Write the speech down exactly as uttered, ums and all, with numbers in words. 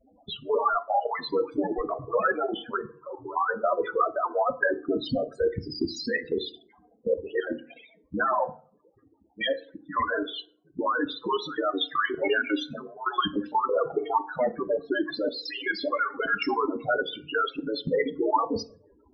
It's what I always look for when I'm riding down the street. I'm riding down the truck. I want that good smoke set because it's the safest. And now, if you're just riding exclusively on the street, and you're just really prefer to have a more comfortable thing, because I've seen this in my literature where they kind of suggested this maybe go on this